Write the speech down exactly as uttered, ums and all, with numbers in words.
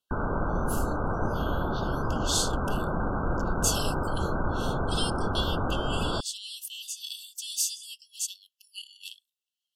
复古啊，还有历史表。结果我就过完第一天的时候，发现哎，这个世界跟我想的不一样。